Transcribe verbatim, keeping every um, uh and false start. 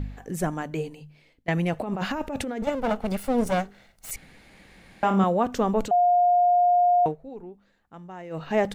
za madeni. Naamini ya kwamba hapa tuna jambo la kujifunza kama watu ambao tuna uhuru ambayo haya